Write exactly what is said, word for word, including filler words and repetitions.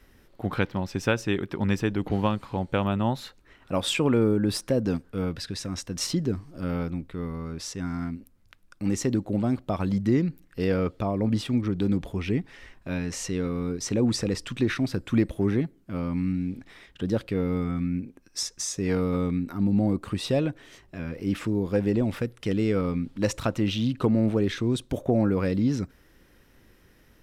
Concrètement, c'est ça, c'est, on essaye de convaincre en permanence. Alors sur le, le stade, euh, parce que c'est un stade seed, euh, donc euh, c'est un, on essaie de convaincre par l'idée et euh, par l'ambition que je donne au projet. Euh, c'est, euh, c'est là où ça laisse toutes les chances à tous les projets. Euh, je dois dire que euh, c'est euh, un moment euh, crucial euh, et il faut révéler en fait quelle est euh, la stratégie, comment on voit les choses, pourquoi on le réalise.